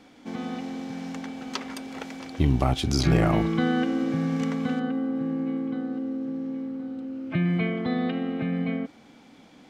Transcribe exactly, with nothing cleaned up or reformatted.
Embate desleal.